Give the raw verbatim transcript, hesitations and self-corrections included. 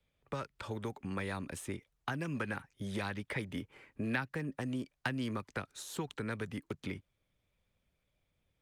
ꯊꯧꯗꯣꯛ ꯃꯌꯥꯝ ꯑꯁꯤ ꯑꯅꯝꯕꯅ ꯌꯥꯔꯤꯈꯩꯗꯤ ꯅꯥꯀꯟ ꯑꯅꯤ ꯑꯅꯤꯃꯛꯇ ꯁꯣꯛꯇꯅꯕꯗꯤ ꯎꯠꯂꯤ꯫